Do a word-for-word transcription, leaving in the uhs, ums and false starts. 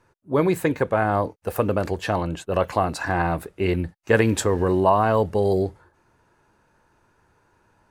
When we think about the fundamental challenge that our clients have in getting to a reliable